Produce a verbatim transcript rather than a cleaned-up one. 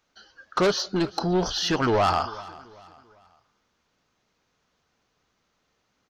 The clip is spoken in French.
Cosnecours-sur-Loire